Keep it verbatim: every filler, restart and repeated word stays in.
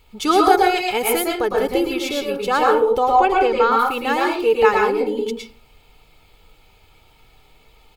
જો તમે એસએન પદ્ધતિ વિશે વિચારો તો પણ તેમાં ફિનાઇલ કેટાયનની